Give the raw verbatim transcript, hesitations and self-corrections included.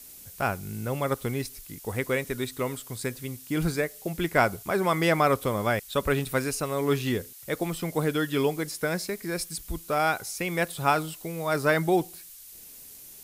Tá, não maratonista, que correr quarenta e dois quilômetros com cento e vinte quilos é complicado. Mas uma meia maratona, vai. Só pra gente fazer essa analogia. É como se um corredor de longa distância quisesse disputar cem metros rasos com o Usain Bolt.